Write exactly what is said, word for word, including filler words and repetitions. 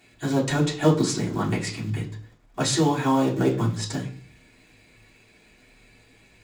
As I tugged helplessly at my Mexican bit, I saw how I had made my mistake.